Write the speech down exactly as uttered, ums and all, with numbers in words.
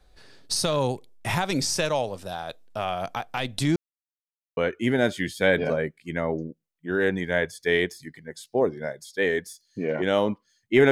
So having said all of that, uh, I, I do. But even as you said, yeah. like, you know, you're in the United States, you can explore the United States, yeah. you know, even if